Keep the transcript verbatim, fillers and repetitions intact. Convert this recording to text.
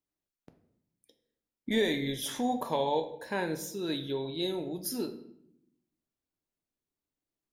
粤语粗口看似有音无字。